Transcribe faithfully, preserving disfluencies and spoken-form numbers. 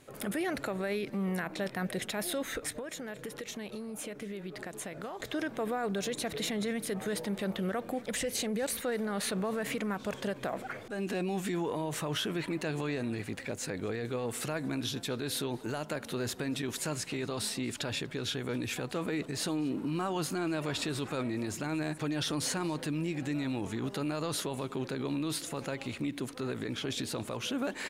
wyjątkowej na tle tamtych czasów społeczno-artystycznej inicjatywie Witkacego, który powołał do życia w tysiąc dziewięćset dwudziestym piątym roku przedsiębiorstwo jednoosobowe, firma portretowa. Będę mówił o fałszywych mitach wojennych Witkacego. Jego fragment życiorysu, lata, które spędził w carskiej Rosji w czasie pierwszej wojny światowej, są mało znane, a właściwie zupełnie nieznane, ponieważ on sam o tym nigdy nie mówił. To narosło wokół tego mnóstwo takich mitów, które w większości są fałszywe.